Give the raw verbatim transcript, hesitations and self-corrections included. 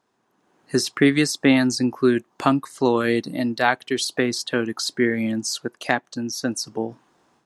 His previous bands include Punk Floyd and Doctor Spacetoad Experience with Captain Sensible.